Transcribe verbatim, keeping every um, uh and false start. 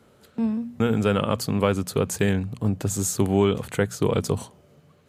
mhm. ne, in seiner Art und Weise zu erzählen. Und das ist sowohl auf Tracks so als auch